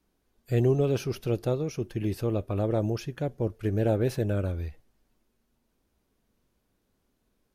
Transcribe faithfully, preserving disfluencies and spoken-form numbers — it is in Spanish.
En uno de sus tratados utilizó la palabra música por primera vez en árabe.